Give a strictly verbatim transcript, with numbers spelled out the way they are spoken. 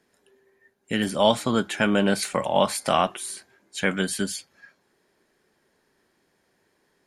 It is also the terminus for all stops services.